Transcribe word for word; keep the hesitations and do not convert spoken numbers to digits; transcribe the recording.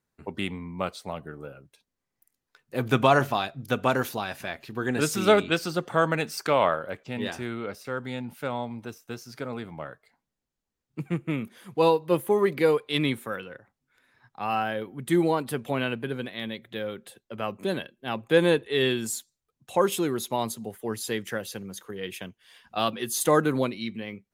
will be much longer lived. The butterfly, the butterfly effect. We're gonna. This see... is a this is a permanent scar akin yeah. to a Serbian film. This this is gonna leave a mark. Well, before we go any further, I do want to point out a bit of an anecdote about Bennett. Now, Bennett is partially responsible for Save Trash Cinema's creation. Um, it started one evening